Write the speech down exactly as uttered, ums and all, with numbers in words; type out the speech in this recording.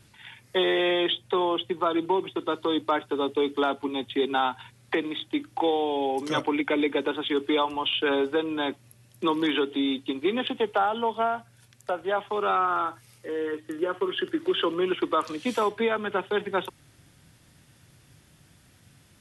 Ε, στο, στη Βαριμπόμπη, στο Τατόι, υπάρχει το Τατόι Club που είναι έτσι ένα ταινιστικό, μια πολύ καλή εγκατάσταση, η οποία όμως ε, δεν ε, νομίζω ότι κινδύνευσε. Και τα άλογα στα διάφορα, ε, στις διάφορους υπηκούς ομίλους που υπάρχουν εκεί, τα οποία μεταφέρθηκαν στο